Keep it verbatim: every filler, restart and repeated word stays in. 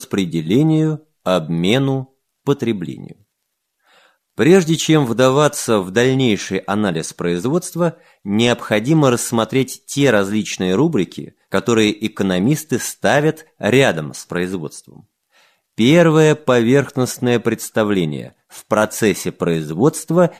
распределению, обмену, потреблению. Прежде чем вдаваться в дальнейший анализ производства, необходимо рассмотреть те различные рубрики, которые экономисты ставят рядом с производством. Первое поверхностное представление: в процессе производства